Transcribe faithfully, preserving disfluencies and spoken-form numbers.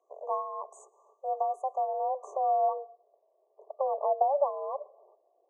that you basically need to um, obey God